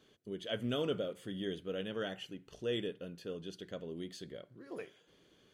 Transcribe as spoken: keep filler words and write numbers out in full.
which I've known about for years, but I never actually played it until just a couple of weeks ago. Really?